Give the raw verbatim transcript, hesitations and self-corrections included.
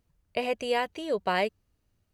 एहतियाती उपाय